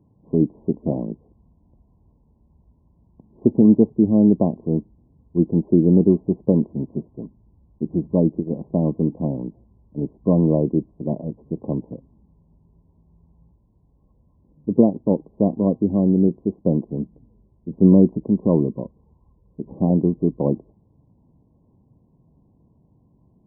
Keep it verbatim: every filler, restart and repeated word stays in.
Page six hours. Sitting just behind the battery, we can see the middle suspension system, which is rated at a thousand pounds and is sprung-loaded for that extra comfort. The black box sat right behind the mid-suspension is the motor controller box, which handles your bike's